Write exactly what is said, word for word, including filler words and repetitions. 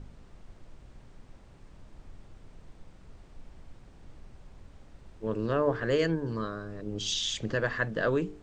والله وحاليا ما يعني مش متابع حد قوي.